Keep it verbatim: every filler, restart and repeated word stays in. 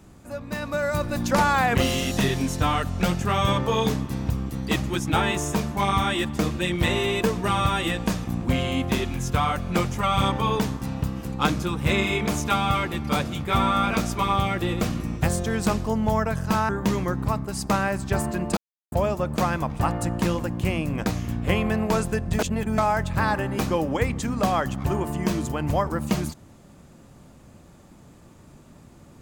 The member of the tribe. We didn't start no trouble. It was nice and quiet till they made a riot. We didn't start no trouble until Haman started, but he got outsmarted. Esther's uncle Mordecai, rumor caught the spies just in time to foil the crime, a plot to kill the king. Haman was the douche in charge, had an ego way too large, blew a fuse when Mort refused.